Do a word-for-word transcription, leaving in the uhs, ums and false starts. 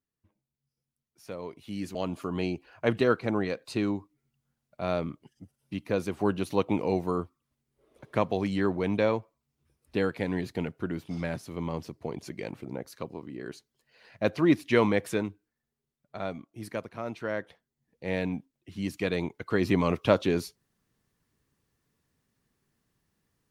So he's one for me. I have Derrick Henry at two. Um, because if we're just looking over a couple of year window, Derrick Henry is going to produce massive amounts of points again for the next couple of years. At three, it's Joe Mixon. Um, he's got the contract and he's getting a crazy amount of touches.